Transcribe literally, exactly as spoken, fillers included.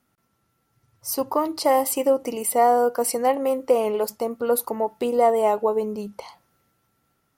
Su concha ha sido utilizada ocasionalmente en los templos como pila de agua bendita.